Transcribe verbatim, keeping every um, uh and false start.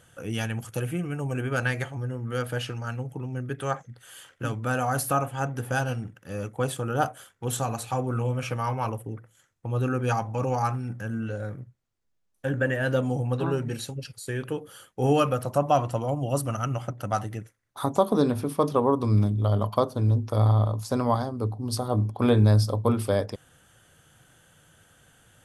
يعني مختلفين، منهم اللي بيبقى ناجح ومنهم اللي بيبقى فاشل، مع انهم كلهم من بيت واحد. لو بقى لو عايز تعرف حد فعلا آه، كويس ولا لا، بص على اصحابه اللي هو ماشي معاهم على طول. هما دول اللي بيعبروا عن ال- البني ادم، وهم دول اللي اه، بيرسموا شخصيته، وهو بيتطبع بطبعهم وغصبا عنه حتى بعد كده. أعتقد إن في فترة برضو من العلاقات إن أنت في سن معين بتكون مصاحب كل الناس أو كل الفئات.